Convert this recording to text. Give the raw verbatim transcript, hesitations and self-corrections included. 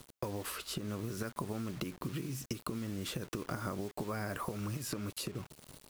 Obufuki nibuza kuba omu digurizi ikumi n'ishatu ahabw'okuba hariho omweyangye omu kiro.